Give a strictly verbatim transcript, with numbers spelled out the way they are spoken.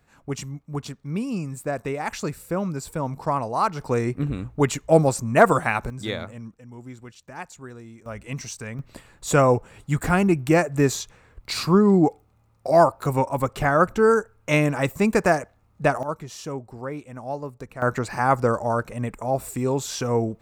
which which means that they actually filmed this film chronologically, mm-hmm. which almost never happens yeah. in, in, in movies, which that's really like interesting. So you kind of get this true arc of a, of a character, and I think that, that that arc is so great, and all of the characters have their arc, and it all feels so